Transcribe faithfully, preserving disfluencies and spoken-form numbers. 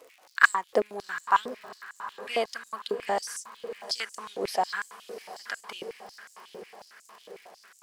A. Temu lapang. B. Temu tugas. C. Temu usaha. Atau D.